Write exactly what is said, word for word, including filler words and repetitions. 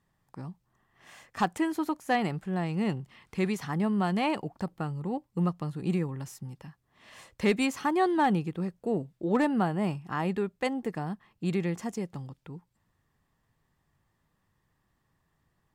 고요. 같은 소속사인 엠플라잉은 데뷔 사 년 만에 옥탑방으로 음악방송 일 위에 올랐습니다. 데뷔 사 년 만이기도 했고 오랜만에 아이돌 밴드가 일 위를 차지했던 것도.